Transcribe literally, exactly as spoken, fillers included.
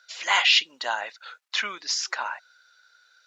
flashing dive through the sky.